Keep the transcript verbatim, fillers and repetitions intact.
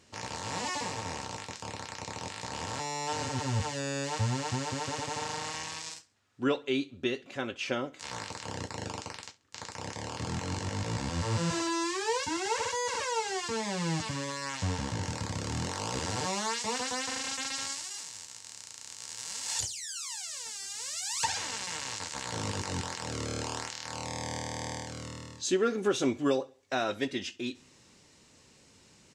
Real eight bit kind of chunk. So you're looking for some real uh, vintage eight